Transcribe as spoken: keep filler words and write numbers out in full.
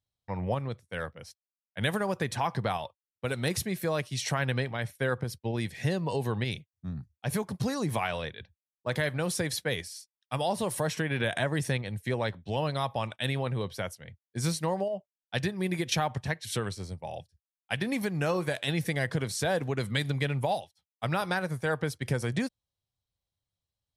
on one with the therapist. I never know what they talk about, but it makes me feel like he's trying to make my therapist believe him over me. Mm. I feel completely violated. Like I have no safe space. I'm also frustrated at everything and feel like blowing up on anyone who upsets me. Is this normal? I didn't mean to get Child Protective Services involved. I didn't even know that anything I could have said would have made them get involved. I'm not mad at the therapist because I do